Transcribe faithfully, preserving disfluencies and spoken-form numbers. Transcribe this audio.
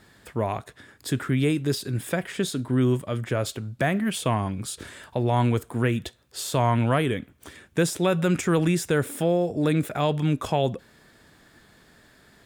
rock to create this infectious groove of just banger songs along with great songwriting. This led them to release their full-length album called